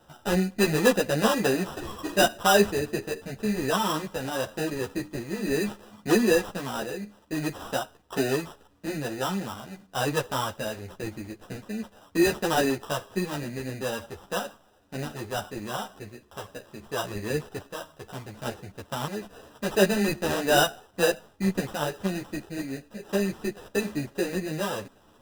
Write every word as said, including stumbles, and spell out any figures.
And when you look at the numbers, that process, if it continued on for another thirty or fifty years, we estimated it would start to cause, in the long run, over five thousand species extinctions. We estimated it cost two hundred million dollars to start, and that was roughly right, because it cost actually slightly less to start for compensation for farmers. And so then we found out that you can save twenty-six, million, twenty-six species per million dollars.